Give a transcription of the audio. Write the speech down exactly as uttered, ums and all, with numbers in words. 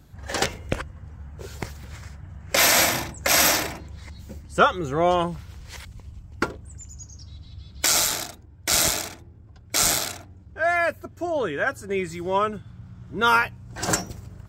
Something's wrong. Eh, it's the pulley. That's an easy one. Not.